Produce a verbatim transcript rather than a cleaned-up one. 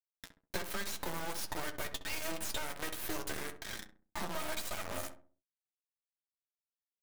The first goal was scored by Japan star midfielder Homare Sawa.